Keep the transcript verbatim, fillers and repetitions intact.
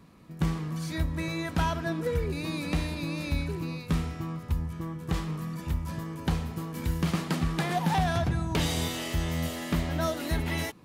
Should be a Bible to me.